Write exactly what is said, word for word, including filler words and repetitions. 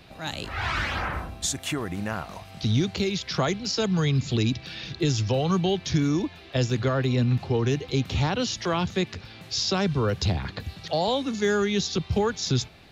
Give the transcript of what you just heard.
Right. Security Now. The U K's Trident submarine fleet is vulnerable to, as The Guardian quoted, a catastrophic cyber attack. All the various support systems